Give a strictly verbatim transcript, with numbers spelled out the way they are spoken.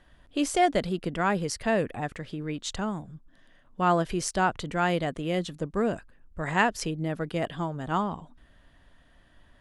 He said that he could dry his coat after he reached home, while if he stopped to dry it at the edge of the brook, perhaps he'd never get home at all.